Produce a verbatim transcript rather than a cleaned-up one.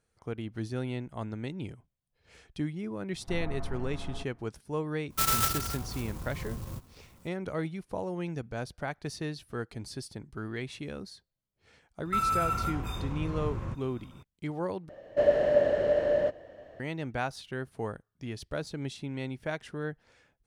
Chocolate-y Brazilian on the menu. Do you understand its relationship with flow rate, consistency, and pressure? And are you following the best practices for consistent brew ratios? I reached out to Danilo Lodi, a world brand ambassador for the espresso machine manufacturer